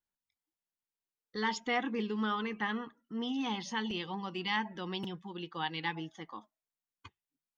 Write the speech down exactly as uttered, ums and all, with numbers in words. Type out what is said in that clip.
Laster, bilduma honetan, mila esaldi egongo dira domeinu publikoan erabiltzeko.